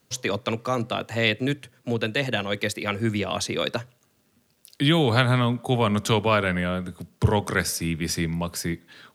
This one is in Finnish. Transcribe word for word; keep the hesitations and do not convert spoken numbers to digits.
ottanut kantaa, että hei, että nyt muuten tehdään oikeasti ihan hyviä asioita. Joo, hänhän on kuvannut Joe Bidenia progressiivisimmaksi